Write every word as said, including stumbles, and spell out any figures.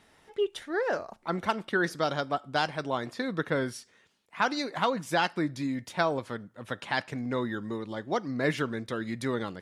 Be true. I'm kind of curious about headli- that headline too, because how do you how exactly do you tell if a if a cat can know your mood? Like, what measurement are you doing on the